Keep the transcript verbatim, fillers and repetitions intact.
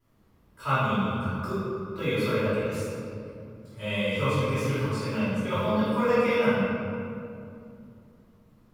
神がくというそれだけです。えー、標準付けするかもしれないんですけど、本当にこれだけなん